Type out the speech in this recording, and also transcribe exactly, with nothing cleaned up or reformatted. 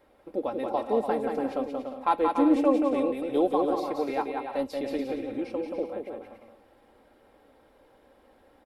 不管那套都算是真生，他被真生灵流放到西伯利亚，但其实是余生后半生。